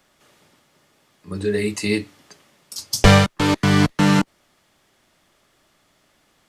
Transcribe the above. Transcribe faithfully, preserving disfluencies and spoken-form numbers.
Modulated